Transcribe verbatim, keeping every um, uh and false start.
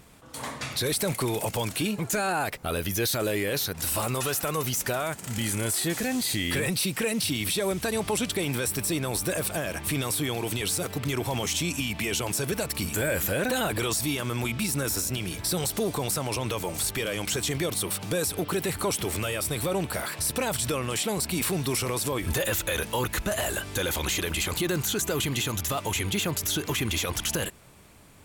Cześć Tomku, oponki? Tak, ale widzę szalejesz, dwa nowe stanowiska. Biznes się kręci. Kręci, kręci. Wziąłem tanią pożyczkę inwestycyjną z D F R. Finansują również zakup nieruchomości i bieżące wydatki. D F R? Tak, rozwijam mój biznes z nimi. Są spółką samorządową, wspierają przedsiębiorców. Bez ukrytych kosztów, na jasnych warunkach. Sprawdź Dolnośląski Fundusz Rozwoju. D F R kropka org kropka p l. Telefon siedemdziesiąt jeden trzysta osiemdziesiąt dwa osiemdziesiąt trzy osiemdziesiąt cztery.